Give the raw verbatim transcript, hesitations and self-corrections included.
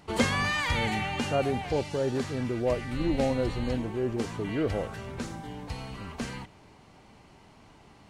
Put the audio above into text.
and try to incorporate it into what you want as an individual for your horse.